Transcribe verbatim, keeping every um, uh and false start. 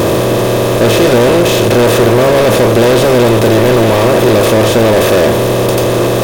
Així doncs, reafirmava la feblesa de l'enteniment humà i la força de la fe.